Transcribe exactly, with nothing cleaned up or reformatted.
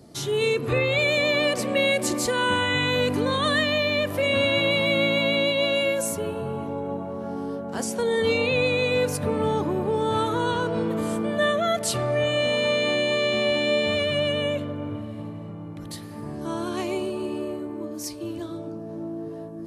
She beat me to take life easy as the leaves grow on the tree. But I was young